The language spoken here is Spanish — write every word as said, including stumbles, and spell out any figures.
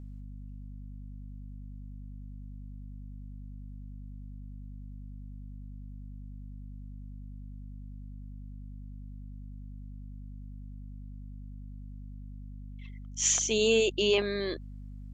Sí, y, mm,